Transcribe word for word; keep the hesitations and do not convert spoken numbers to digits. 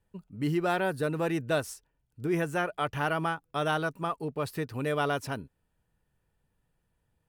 बिहीबार जनवरी दस, दुई हजार अठारमा अदालतमा उपस्थित हुनेवाला छन्।